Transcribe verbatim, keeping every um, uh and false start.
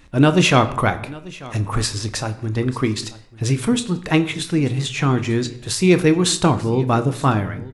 Another sharp crack, and Chris's excitement increased as he first looked anxiously at his charges to see if they were startled by the firing.